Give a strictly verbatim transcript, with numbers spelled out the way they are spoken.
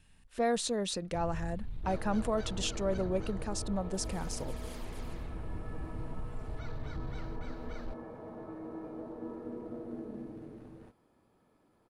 "Fair sir," said Galahad, "I come for to destroy the wicked custom of this castle."